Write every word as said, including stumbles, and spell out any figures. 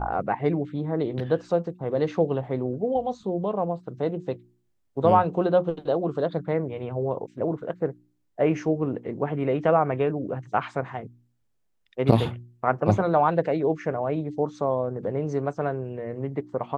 ابقى حلو فيها، لان الداتا ساينتست هيبقى ليه شغل حلو جوه مصر وبره مصر، فهي دي الفكره. مم. وطبعا كل ده في الاول وفي الاخر فاهم يعني، هو في الاول وفي الاخر اي شغل الواحد يلاقيه تبع مجاله هتبقى احسن حاجه. هي دي صح. الفكره. فانت صح. مثلا لو عندك اي اوبشن او اي فرصه نبقى ننزل مثلا ندي اقتراحات